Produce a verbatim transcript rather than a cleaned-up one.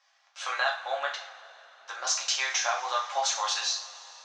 From that moment, the musketeer traveled on post horses,